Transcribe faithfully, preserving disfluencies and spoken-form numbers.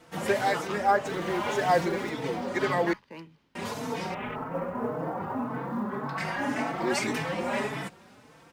Say hi to the, hi to the people. Say hi to the people. Give them a wave. You see.